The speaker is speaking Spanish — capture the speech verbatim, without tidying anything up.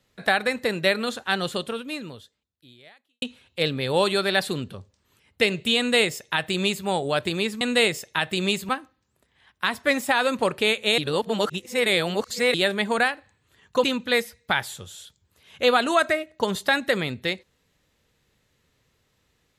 tratar de entendernos a nosotros mismos. Y he aquí el meollo del asunto. ¿Te entiendes a ti mismo o a ti misma? ¿Entiendes a ti misma? ¿Has pensado en por qué el querías mejorar? Con simples pasos. Evalúate constantemente